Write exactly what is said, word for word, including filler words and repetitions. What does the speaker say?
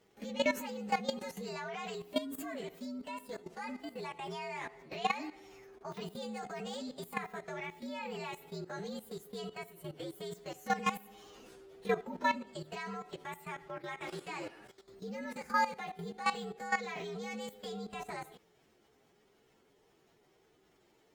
Primeros ayuntamientos en elaborar el censo de fincas y occupantes de la Cañada Real, ofreciendo con él esa fotografía de las cinco mil seiscientas sesenta y seis personas que ocupan el tramo que pasa por la capital. Y no hemos dejado de participar en todas las reuniones técnicas a las que